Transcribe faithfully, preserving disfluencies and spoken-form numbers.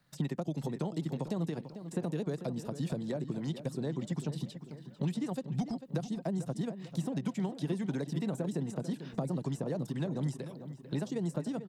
qui n'était pas trop compromettant et qui comportait un intérêt. Cet intérêt peut être administratif, familial, économique, personnel, politique ou scientifique. On utilise en fait beaucoup d'archives administratives qui sont des documents qui résultent de l'activité d'un service administratif, par exemple d'un commissariat, d'un tribunal ou d'un ministère. Les archives administratives